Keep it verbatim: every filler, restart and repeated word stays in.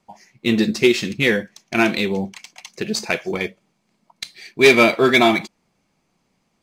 indentation here, and I'm able to just type away. We have an ergonomic